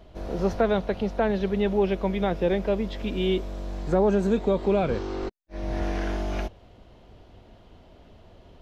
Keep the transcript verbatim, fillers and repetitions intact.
zostawiam w takim stanie, żeby nie było, że kombinacja rękawiczki i założę zwykłe okulary.